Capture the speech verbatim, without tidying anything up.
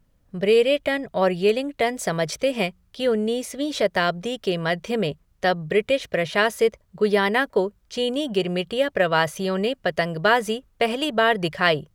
Brereton और येलिंगटन समझते हैं कि उन्नीसवीं शताब्दी के मध्य में तब ब्रिटिश प्रशासित गुयाना को चीनी गिरमिटिया प्रवासियों ने पतंगबाजी पहली बार दिखाई।